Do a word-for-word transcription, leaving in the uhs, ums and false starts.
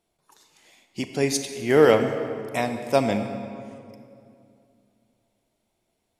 He placed Urim and Thummim